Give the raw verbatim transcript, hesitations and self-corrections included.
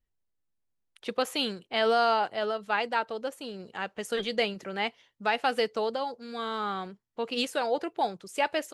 Tipo assim, ela ela vai dar toda assim, a pessoa de dentro, né? Vai fazer toda uma. Porque isso é outro ponto. Se a pessoa